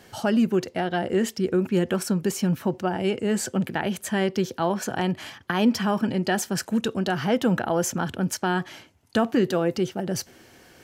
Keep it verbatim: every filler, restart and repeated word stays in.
Hollywood-Ära ist, die irgendwie ja doch so ein bisschen vorbei ist und gleichzeitig auch so ein Eintauchen in das, was gute Unterhaltung ausmacht. Und zwar doppeldeutig, weil das